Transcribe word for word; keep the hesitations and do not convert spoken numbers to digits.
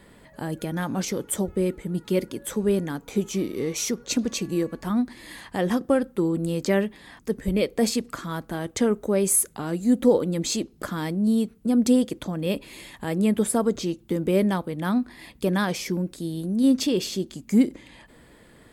gyana masho chokbe phimi ger ki chuwe na thuju shuk chimbu chigi yo batang lakbar tu nyejar ta phene taship kha ta turquoise yutho nyamship kha ni nyamde ki thone nyen to sabajik tembe na benang gyana shung ki nyenche shi ki gu